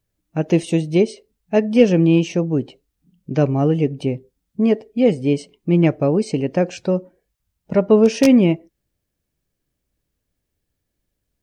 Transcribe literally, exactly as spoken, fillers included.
А ты все здесь? А где же мне еще быть? Да мало ли где. Нет, я здесь. Меня повысили, так что... Про повышение...